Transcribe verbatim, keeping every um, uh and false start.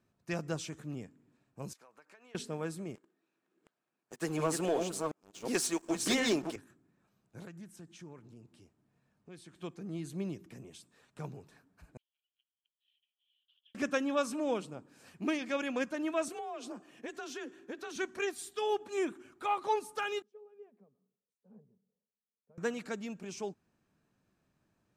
Ты отдашь их мне. Он сказал, да, конечно, возьми. Это невозможно. Если у беленьких родится черненький. Ну, если кто-то не изменит, конечно, кому-то. Это невозможно. Мы говорим, это невозможно. Это же, это же преступник. Как он станет человеком? Когда Никодим пришел,